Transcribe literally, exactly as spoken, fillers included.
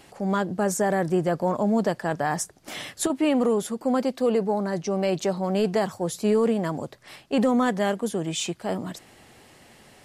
کمک به ضرر دیدگان آماده کرده است. صبح امروز حکومت طالبان از جامعه جهانی درخواستی یاری نمود. ادامه در گزارش کیومرد.